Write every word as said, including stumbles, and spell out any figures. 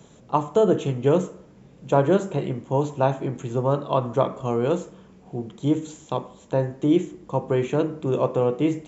after the changes judges can impose life imprisonment on drug couriers who give substantive cooperation to the authorities